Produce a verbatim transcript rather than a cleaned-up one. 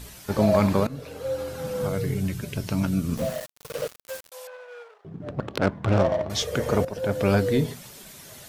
Assalamualaikum kawan-kawan, hari ini kedatangan portable, speaker portable lagi.